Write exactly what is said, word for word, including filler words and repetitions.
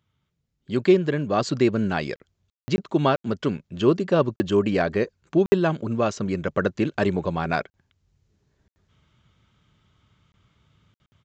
யுகேந்திரன் வாசுதேவன் நாயர், அஜித் குமார் மற்றும் ஜோதிகாவுக்கு ஜோடியாக பூவெல்லாம் உன் வாசம் என்ற படத்தில் அறிமுகமானார்.